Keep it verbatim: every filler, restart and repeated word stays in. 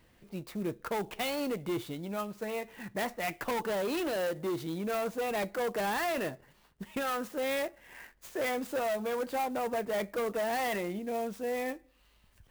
To the cocaine edition, you know what I'm saying? That's that cocaina edition, you know what I'm saying? That cocaina, you know what I'm saying? Samsung, man, what y'all know about that cocaina, you know what I'm saying?